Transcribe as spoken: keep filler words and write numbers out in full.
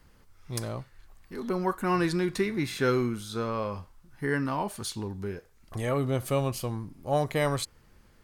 You know? You've been working on these new T V shows uh, here in the office a little bit. Yeah, we've been filming some on-camera stuff.